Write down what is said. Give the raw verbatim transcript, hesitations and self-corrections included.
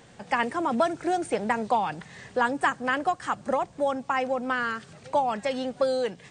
การเข้ามาเบิ้ลเครื่องเสียงดังก่อนหลังจากนั้นก็ขับรถวนไปวนมาก่อนจะยิงปืน